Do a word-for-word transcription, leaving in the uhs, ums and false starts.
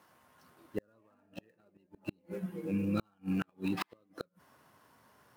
yarabanje abibwi umwana witwa gaby